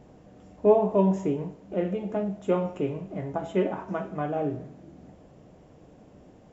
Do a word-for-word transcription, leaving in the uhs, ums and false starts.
Ho Hong Sing, Alvin Tan Cheong Kheng and Bashir Ahmad Mallal